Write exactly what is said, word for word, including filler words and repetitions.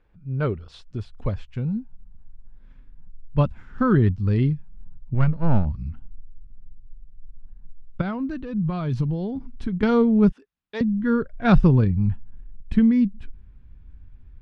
noticed this question, but hurriedly went on. Found it advisable to go with Edgar Atheling to meet